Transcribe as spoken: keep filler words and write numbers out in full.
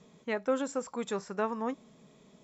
я тоже соскучился давно